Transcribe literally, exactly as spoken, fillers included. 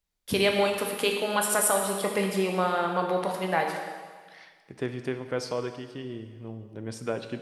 Queria muito, fiquei com uma sensação de que eu perdi uma, uma boa oportunidade. E teve, teve um pessoal daqui que, não, da minha cidade, que